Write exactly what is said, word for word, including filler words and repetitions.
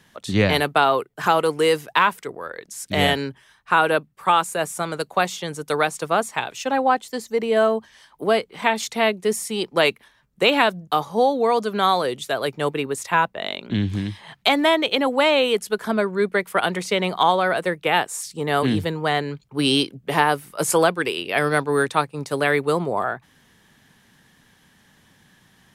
yeah. and about how to live afterwards yeah. and how to process some of the questions that the rest of us have. Should I watch this video? What hashtag this scene? Like, they have a whole world of knowledge that, like, nobody was tapping. Mm-hmm. And then, in a way, it's become a rubric for understanding all our other guests, you know, mm. even when we have a celebrity. I remember we were talking to Larry Wilmore.